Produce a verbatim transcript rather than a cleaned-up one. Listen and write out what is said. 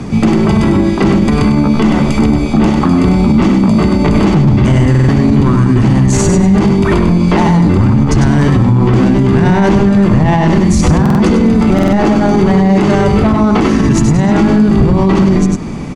Everyone has said at one time or another that it's time to get a leg up on this terrible